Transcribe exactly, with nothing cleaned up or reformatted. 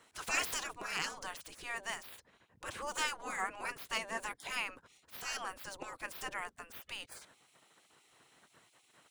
The first of my elders to hear this, but who they were and whence they thither came, silence is more considerate than speech.